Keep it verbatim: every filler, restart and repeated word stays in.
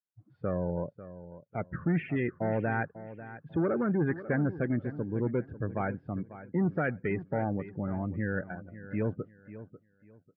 So I appreciate all that. So what I want to do is extend the segment just a little bit to provide some inside baseball on what's going on here at Deals. But